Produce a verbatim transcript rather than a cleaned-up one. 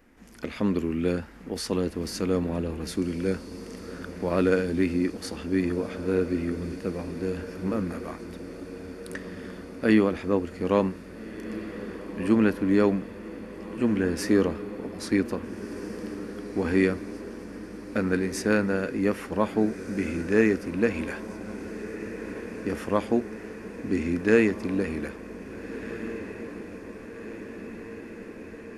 الحمد لله والصلاة والسلام على رسول الله وعلى آله وصحبه وأحبابه ومن تبع هداه، ثم أما بعد. أيها الأحباب الكرام، جملة اليوم جملة يسيرة وبسيطة، وهي أن الإنسان يفرح بهداية الله له، يفرح بهداية الله له.